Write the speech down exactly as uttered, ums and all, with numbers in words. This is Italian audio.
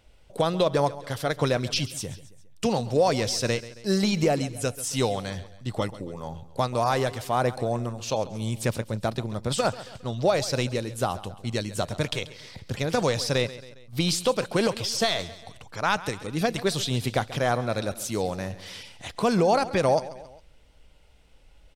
quando abbiamo a che fare con le amicizie. Tu non vuoi essere l'idealizzazione di qualcuno. Quando hai a che fare con, non so, inizi a frequentarti con una persona, non vuoi essere idealizzato, idealizzata. Perché? Perché in realtà vuoi essere visto per quello che sei, col tuo carattere, i tuoi difetti. Questo significa creare una relazione. Ecco, allora però